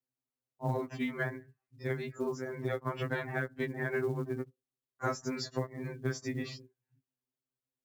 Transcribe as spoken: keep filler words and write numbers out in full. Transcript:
All three men, their vehicles, and their contraband have been handed over to the customs for investigation.